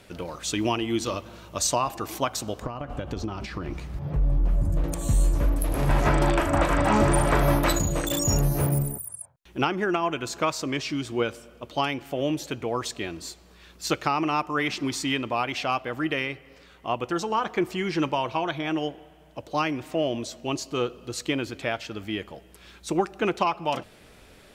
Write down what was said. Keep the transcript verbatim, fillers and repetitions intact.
the door. So you want to use a, a soft or flexible product that does not shrink. And I'm here now to discuss some issues with applying foams to door skins. It's a common operation we see in the body shop every day, uh, but there's a lot of confusion about how to handle applying the foams once the, the skin is attached to the vehicle. So we're going to talk about